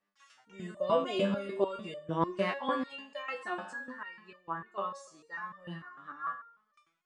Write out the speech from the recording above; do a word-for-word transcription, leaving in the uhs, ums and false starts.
如果未去過元朗嘅安興街，就真係要搵個時間去行下。